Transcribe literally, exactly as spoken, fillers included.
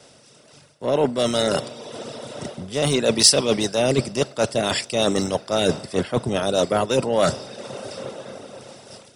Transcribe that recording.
وربما جهل بسبب ذلك دقة أحكام النقاد في الحكم على بعض الرواة.